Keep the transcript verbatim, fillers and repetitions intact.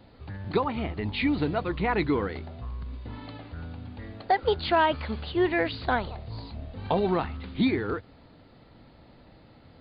Go ahead and choose another category. Let me try computer science. All right, here